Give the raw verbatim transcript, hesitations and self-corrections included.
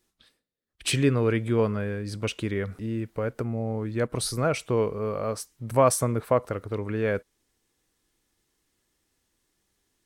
пчелиного региона из Башкирии. И поэтому я просто знаю, что два основных фактора, которые влияют